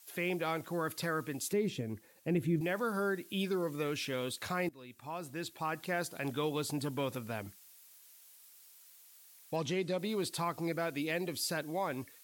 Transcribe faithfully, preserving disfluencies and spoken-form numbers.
famed encore of Terrapin Station. And if you've never heard either of those shows, kindly pause this podcast and go listen to both of them. While J W is talking about the end of set one,